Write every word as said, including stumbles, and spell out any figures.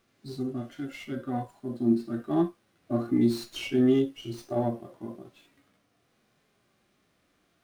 Zobaczywszy go wchodzącego, ochmistrzyni przestała pakować.